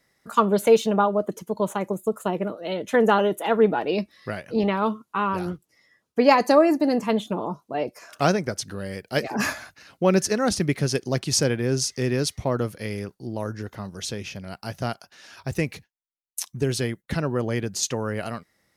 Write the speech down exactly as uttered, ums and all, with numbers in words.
conversation about what the typical cyclist looks like. And it, it turns out it's everybody, right? You know? Um, yeah. But yeah, it's always been intentional. Like, I think that's great. I, yeah. Well, it's interesting because it, like you said, it is, it is part of a larger conversation. I thought, I think there's a kind of related story. I don't,